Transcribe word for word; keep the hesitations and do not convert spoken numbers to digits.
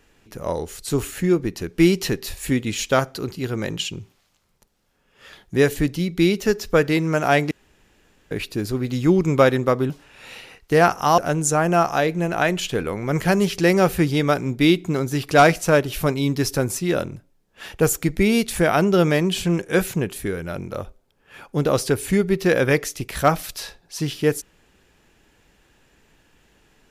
auf zur Fürbitte, betet für die Stadt und ihre Menschen. Wer für die betet, bei denen man eigentlich möchte, so wie die Juden bei den Babylonern, der arbeitet an seiner eigenen Einstellung. Man kann nicht länger für jemanden beten und sich gleichzeitig von ihm distanzieren. Das Gebet für andere Menschen öffnet füreinander. Und aus der Fürbitte erwächst die Kraft, sich jetzt